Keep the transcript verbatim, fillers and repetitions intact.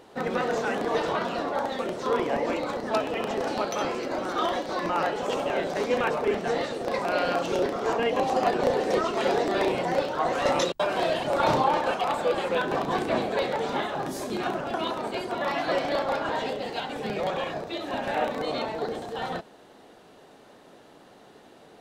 You must be